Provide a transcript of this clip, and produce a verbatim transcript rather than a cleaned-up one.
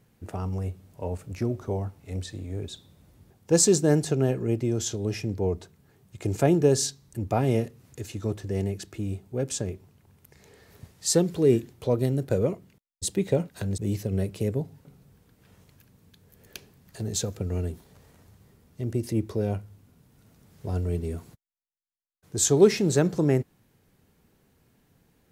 family of dual-core M C Us. This is the Internet Radio Solution Board. You can find this and buy it if you go to the N X P website. Simply plug in the power, speaker and the Ethernet cable, and it's up and running. M P three player, LAN radio. The solutions implement